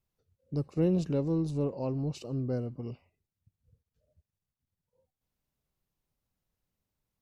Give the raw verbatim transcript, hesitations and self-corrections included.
The cringe levels were almost unbearable.